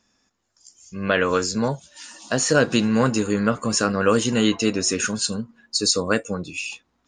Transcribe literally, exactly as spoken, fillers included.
Malheureusement, assez rapidement des rumeurs concernant l'originalité de ces chansons se sont répandues.